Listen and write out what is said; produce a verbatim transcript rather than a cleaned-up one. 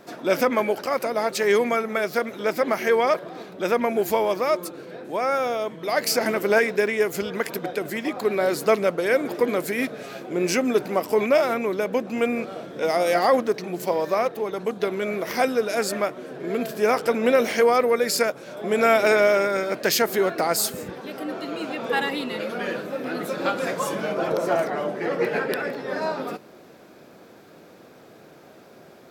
لا ثم مقاطعة حتى شيء، هما لا ثم حوار لا ثم مفاوضات. وبالعكس احنا في الهيئة الإدارية في المكتب التنفيذي كنا اصدرنا بيان قلنا فيه من جملة ما قلنا أنه لابد من عودة المفاوضات ولابد من حل الأزمة من انطلاق من الحوار وليس من التشفي والتعسف. لكن التلميذ يبقى رهينة.